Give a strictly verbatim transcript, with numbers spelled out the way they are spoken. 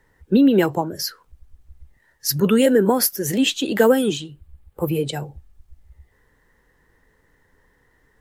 Mimi miał pomysł. Zbudujemy most z liści i gałęzi, powiedział.